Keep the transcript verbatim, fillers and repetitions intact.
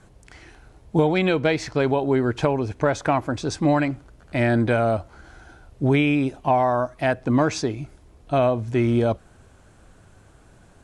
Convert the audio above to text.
Well, we know basically what we were told at the press conference this morning, and uh, we are at the mercy of the uh,